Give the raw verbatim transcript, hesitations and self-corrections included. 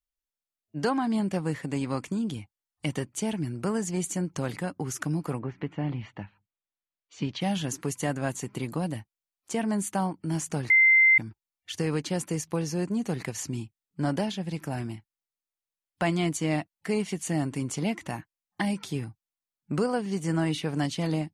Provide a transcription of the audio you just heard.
До момента выхода его книги этот термин был известен только узкому кругу специалистов. Сейчас же, спустя двадцать три года, термин стал настолько ***ым, что его часто используют не только в СМИ, но даже в рекламе. Понятие «коэффициент интеллекта» ай кью было введено еще в начале